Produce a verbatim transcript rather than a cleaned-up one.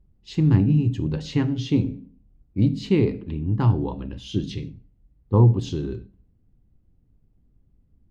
心满意足地相信一切临到我们的事情都不是